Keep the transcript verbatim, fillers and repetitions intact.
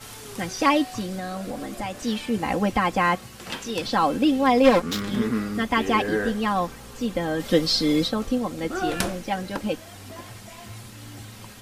那下一集呢，我们再继续来为大家介绍另外六题。嗯、那大家一定要记得准时收听我们的节目，这样就可以